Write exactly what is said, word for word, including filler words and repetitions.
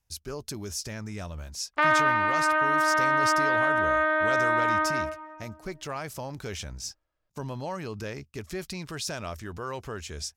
is built to withstand the elements, featuring rust-proof stainless steel hardware, weather-ready teak, and quick-dry foam cushions. For Memorial Day, get fifteen percent off your Burrow purchase